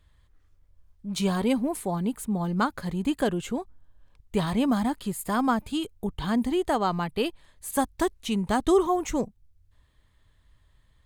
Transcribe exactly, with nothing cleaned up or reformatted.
જ્યારે હું ફોનિક્સ મોલમાં ખરીદી કરું છું ત્યારે મારા ખિસ્સામાંથી ઉઠાંતરી દવા માટે સતત ચિંતાતુર હોઉં છું.